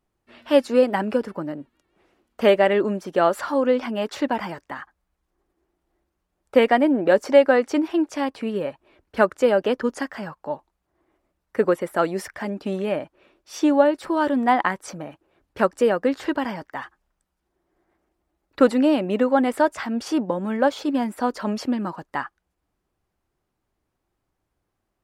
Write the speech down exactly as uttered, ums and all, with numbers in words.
해주에 남겨두고는 대가를 움직여 서울을 향해 출발하였다. 대가는 며칠에 걸친 행차 뒤에 벽제역에 도착하였고 그곳에서 유숙한 뒤에 시월 초하룻날 아침에 벽제역을 출발하였다. 도중에 미륵원에서 잠시 머물러 쉬면서 점심을 먹었다.